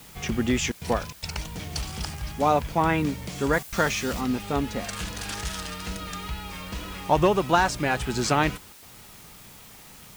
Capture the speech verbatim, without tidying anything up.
to produce your spark, while applying direct pressure on the thumb tab. Although the blast match was designed